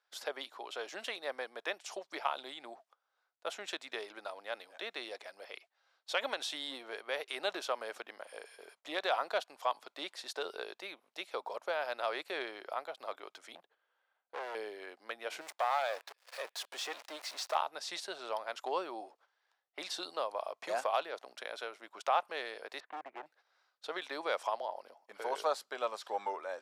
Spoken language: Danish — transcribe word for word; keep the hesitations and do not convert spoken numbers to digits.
tage V K. Så jeg synes egentlig, at med, med den trup, vi har lige nu, der synes jeg, at de der elleve navne, jeg nævnte, det er det, jeg gerne vil have. Så kan man sige, hvad ender det så med? Fordi øh, bliver det Ankersen frem for Dix i stedet? Det, det kan jo godt være. Han har jo ikke, Ankersen har gjort det fint. Øh, men jeg synes bare, at, at specielt Dix i starten af sidste sæson, han scorede jo hele tiden og var pivfarlig ja. og sådan nogle ting. Altså hvis vi kunne starte med at det skete igen, så ville det jo være fremragende. Jo. En forsvarsspiller, der scorer mål, er